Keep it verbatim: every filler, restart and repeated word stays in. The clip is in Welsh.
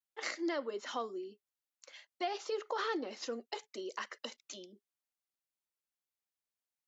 Merch newydd holi. Beth yw'r gwahaniaeth rhwng ydi ac ydi?